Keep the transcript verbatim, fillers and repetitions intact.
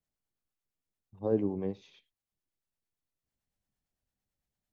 حلو ماشي.